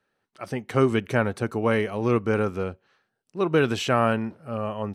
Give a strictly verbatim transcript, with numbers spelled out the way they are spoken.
I think COVID kind of took away a little bit of the, a little bit of the shine uh, on